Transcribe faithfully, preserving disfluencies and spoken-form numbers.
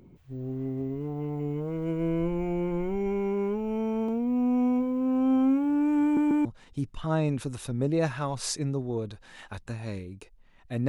He pined for the familiar house in the wood at The Hague, and